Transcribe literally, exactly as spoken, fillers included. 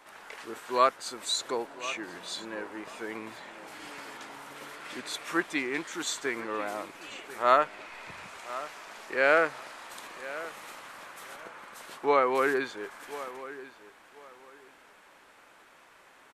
with lots of sculptures and everything. It's pretty interesting around, huh? Huh? Yeah? Yeah? What, what is it? What, what is it?